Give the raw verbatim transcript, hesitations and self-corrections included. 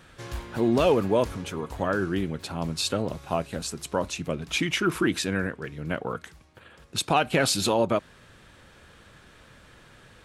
Hello and welcome to Required Reading with Tom and Stella, a podcast that's brought to you by the Two True Freaks Internet Radio Network. This podcast is all about